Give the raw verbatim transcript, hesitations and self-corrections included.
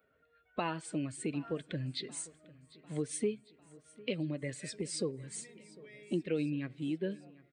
passam a ser importantes. Você é uma dessas pessoas. Entrou em minha vida